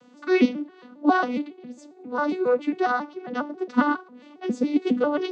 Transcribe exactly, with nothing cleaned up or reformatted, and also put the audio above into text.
Great. Well, you can just, well, you wrote your document up at the top, and so you can go in and